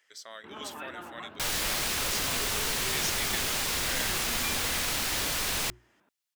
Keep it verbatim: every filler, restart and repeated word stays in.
The song, it was funny, funny, but